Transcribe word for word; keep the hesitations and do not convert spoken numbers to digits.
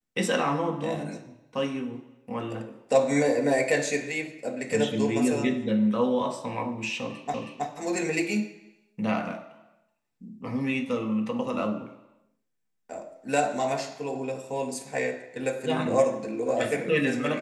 اسأل عن نوع الدونتس. يعني. طيب ولا؟ طب ما ما كان شرير قبل كان كده في دور شرير مثلا؟ جدا، ده هو أصلا معروف بالشر. مح- محمود المليجي؟ لا لا، محمود ميجي ده البطل الأول. لا، ما عملش بطولة أولى خالص في حياته إلا في يعني الأرض اللي هو بس أنت آخر بالنسبة فيلم. لك